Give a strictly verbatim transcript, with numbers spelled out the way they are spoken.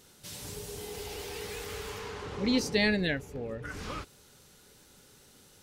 What are you standing there for?